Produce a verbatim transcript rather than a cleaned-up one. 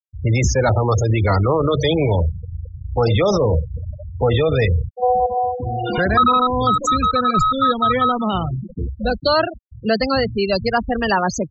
Y dice la farmacéutica, no, no tengo. Pues yodo, pues yode. Tenemos chiste en el estudio, María Lama. Doctor, lo tengo decidido, quiero hacerme la vasectomía.